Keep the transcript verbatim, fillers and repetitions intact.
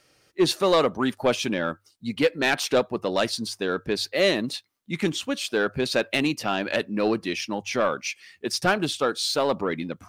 is fill out a brief questionnaire. You get matched up with a licensed therapist, and you can switch therapists at any time at no additional charge. It's time to start celebrating the